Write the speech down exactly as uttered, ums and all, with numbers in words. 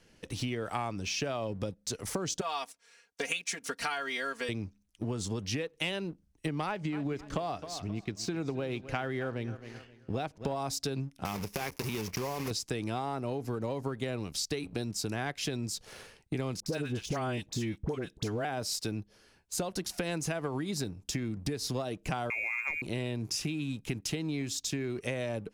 here on the show. But first off, the hatred for Kyrie Irving was legit and, in my view, with cause. When you consider the way Kyrie Irving left Boston, uh, the fact that he has drawn this thing on over and over again with statements and actions, you know, instead of just trying to put it to rest. And Celtics fans have a reason to dislike Kyrie, and he continues to add